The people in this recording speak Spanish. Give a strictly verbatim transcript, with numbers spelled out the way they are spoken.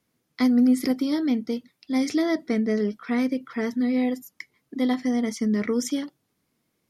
Administrativamente, la isla depende del krai de Krasnoyarsk de la Federación de Rusia.